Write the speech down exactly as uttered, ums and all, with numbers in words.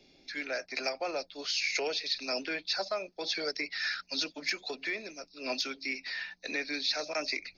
tuyla di lamba la tu sho che nangdo chasang pochwa di ngonzu gubju koduen ma ngonzu di ne du chasang chi